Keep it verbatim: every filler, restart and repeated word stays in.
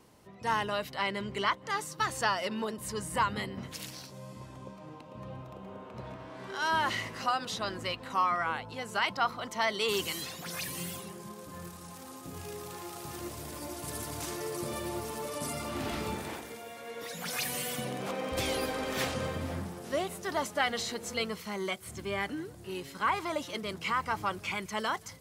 Da läuft einem glatt das Wasser im Mund zusammen. Ach, komm schon, Zecora. Ihr seid doch unterlegen. Willst du, dass deine Schützlinge verletzt werden? Geh freiwillig in den Kerker von Canterlot,